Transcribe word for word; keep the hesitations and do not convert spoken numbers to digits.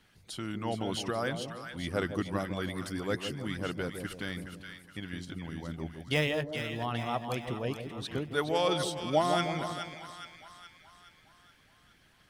to normal Australians. We had a good run leading into the election. We had about fifteen interviews, didn't we, Wendell? Yeah, yeah, yeah. Lining up week to week. It was good. There was one